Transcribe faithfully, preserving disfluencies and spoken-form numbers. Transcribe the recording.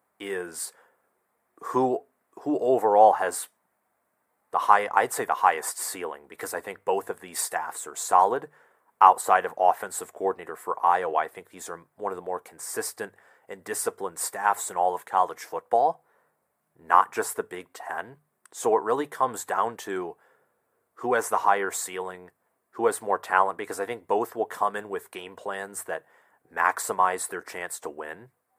is who who overall has the high, I'd say the highest ceiling, because I think both of these staffs are solid. Outside of offensive coordinator for Iowa, I think these are one of the more consistent and disciplined staffs in all of college football, not just the Big Ten. So it really comes down to who has the higher ceiling, who has more talent, because I think both will come in with game plans that maximize their chance to win.